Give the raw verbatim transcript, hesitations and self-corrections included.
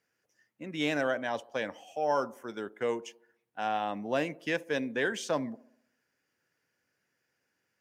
Indiana right now is playing hard for their coach. Um, Lane Kiffin, there's some